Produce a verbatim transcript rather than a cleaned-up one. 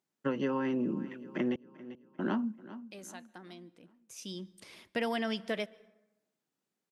Yo en, en, en ¿no? Exactamente, sí. Pero bueno, Victoria,